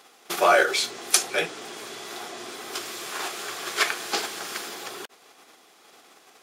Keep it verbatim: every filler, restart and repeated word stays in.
pliers. Okay.